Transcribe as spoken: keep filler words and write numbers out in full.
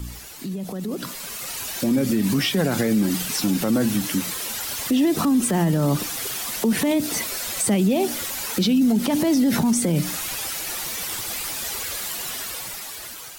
Il y a quoi d'autre? On a des bouchées à la reine qui sont pas mal du tout. Je vais prendre ça alors. Au fait, ça y est, j'ai eu mon CAPES de français.